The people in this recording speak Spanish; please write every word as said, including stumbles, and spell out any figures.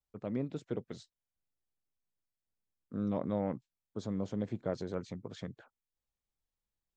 tratamientos, pero pues no, no, pues son- no son eficaces al cien por ciento.